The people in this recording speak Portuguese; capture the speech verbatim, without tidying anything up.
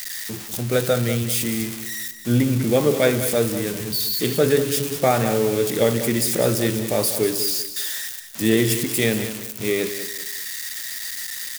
completamente limpo, igual meu pai fazia, né? Ele fazia a gente limpar, né? Eu adquiri esse prazer de limpar as coisas desde pequeno. E